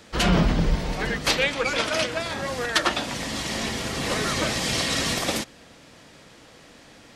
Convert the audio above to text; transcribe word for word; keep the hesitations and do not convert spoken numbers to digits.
An extinguisher over here.